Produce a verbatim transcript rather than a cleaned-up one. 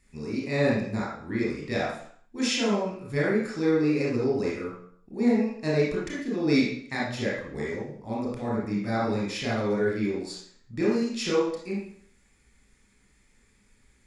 and not really deaf, was shown very clearly a little later when, at a particularly abject wail on the part of the babbling shadow at her heels, Billy choked in